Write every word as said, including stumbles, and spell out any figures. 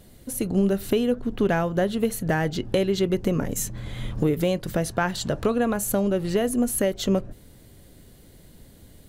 Segunda Feira Cultural da Diversidade L G B T mais. O evento faz parte da programação da vigésima sétima